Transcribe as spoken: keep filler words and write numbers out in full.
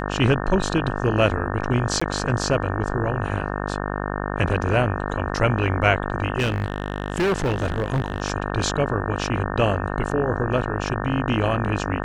She had posted the letter between six and seven with her own hands, and had then come trembling back to the inn, fearful that her uncle should discover what she had done before her letter should be beyond his reach.